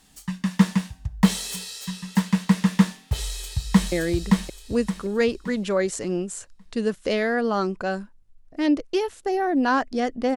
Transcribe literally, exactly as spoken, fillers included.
Carried with great rejoicings to the fair Lanka, and if they are not yet dead,